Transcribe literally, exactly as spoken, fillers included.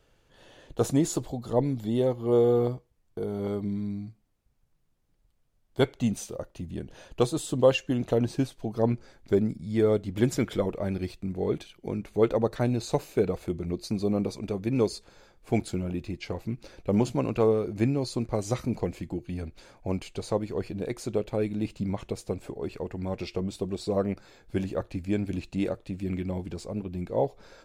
Das nächste Programm wäre ähm, Webdienste aktivieren. Das ist zum Beispiel ein kleines Hilfsprogramm, wenn ihr die Blinzeln Cloud einrichten wollt und wollt aber keine Software dafür benutzen, sondern das unter Windows Funktionalität schaffen. Dann muss man unter Windows so ein paar Sachen konfigurieren. Und das habe ich euch in der Exe-Datei gelegt. Die macht das dann für euch automatisch. Da müsst ihr bloß sagen, will ich aktivieren, will ich deaktivieren, genau wie das andere Ding auch.